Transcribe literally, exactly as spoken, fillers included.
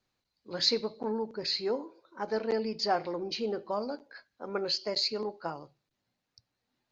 La seva col·locació ha de realitzar-la un ginecòleg amb anestèsia local.